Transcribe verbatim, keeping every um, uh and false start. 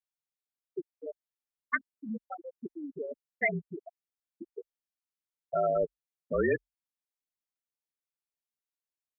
Thank you. Uh, Elliot?